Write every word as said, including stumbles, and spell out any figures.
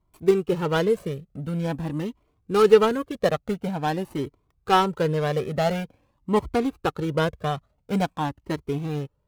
دن کے حوالے سے دنیا بھر میں نوجوانوں کی ترقی کے حوالے سے کام کرنے والے ادارے مختلف تقریبات کا انعقاد کرتے ہیں۔